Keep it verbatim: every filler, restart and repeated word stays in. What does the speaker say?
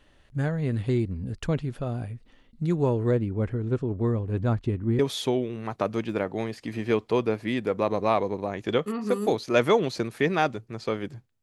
Marian Hayden, twenty-five, knew already what her little world had not yet realized. Eu sou um matador de dragões que viveu toda a vida, blá blá blá blá blá blá, entendeu? Você, Uhum. pô, você level um, você não fez nada na sua vida.